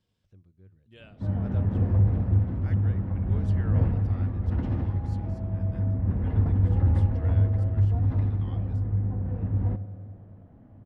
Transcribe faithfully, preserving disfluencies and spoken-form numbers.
Nothing but good right yeah. there. So I thought it was perfect. I agree. When he was here all the time in such a long season, and then everything starts to drag, especially when you get an August.